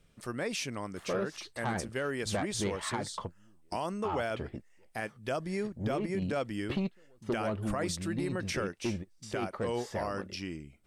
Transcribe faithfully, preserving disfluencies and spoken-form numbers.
information on the church and its various resources on the web at w w w dot christ redeemer church dot org.